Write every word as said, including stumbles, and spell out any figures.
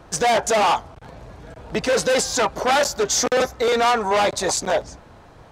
is that uh, because they suppress the truth in unrighteousness.